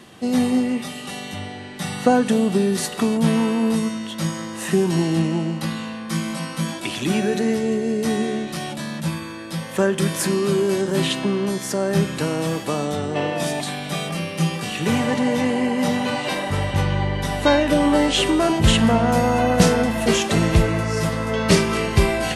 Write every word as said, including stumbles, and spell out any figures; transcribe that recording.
Weil du bist gut für mich. Ich liebe dich, weil du zur rechten Zeit da warst. Ich liebe dich, weil du mich manchmal verstehst.